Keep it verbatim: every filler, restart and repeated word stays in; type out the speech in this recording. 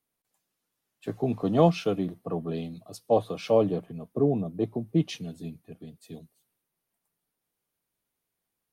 Cha cun cugnuoscher il problem as possa schoglier üna pruna be cun pitschnas intervenziuns.